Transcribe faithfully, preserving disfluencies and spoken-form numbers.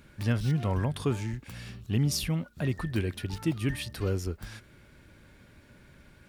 Bienvenue dans l'Entrevue, l'émission à l'écoute de l'actualité dieulefiitoise.